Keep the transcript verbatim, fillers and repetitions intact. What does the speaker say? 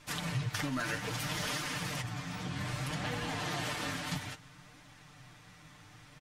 No matter.